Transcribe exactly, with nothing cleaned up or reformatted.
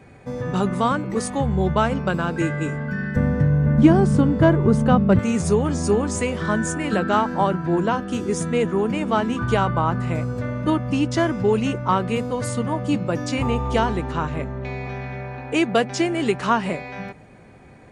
भगवान उसको मोबाइल बना देंगे। यह सुनकर उसका पति जोर जोर से हंसने लगा और बोला कि इसमें रोने वाली क्या बात है। तो टीचर बोली, आगे तो सुनो कि बच्चे ने क्या लिखा है। ए बच्चे ने लिखा है,